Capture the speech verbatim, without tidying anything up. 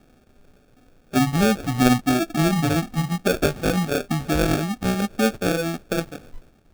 El día siguiente, Linda y Rita